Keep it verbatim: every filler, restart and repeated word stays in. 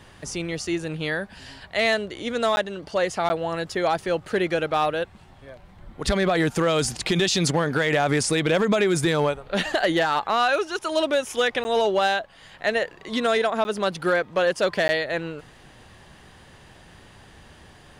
senior season here, and even though I didn't place how I wanted to, I feel pretty good about it. Yeah. Well, tell me about your throws. The conditions weren't great, obviously, but everybody was dealing with them. yeah, uh, it was just a little bit slick and a little wet, and it, you know, you don't have as much grip, but it's okay. And